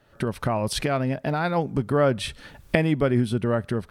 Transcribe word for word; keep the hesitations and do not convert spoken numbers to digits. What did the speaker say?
of college scouting, and I don't begrudge anybody who's a director of